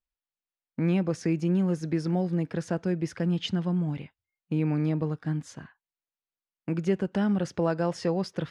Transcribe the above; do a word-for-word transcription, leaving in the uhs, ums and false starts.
Небо соединилось с безмолвной красотой бесконечного моря, и ему не было конца. Где-то там располагался остров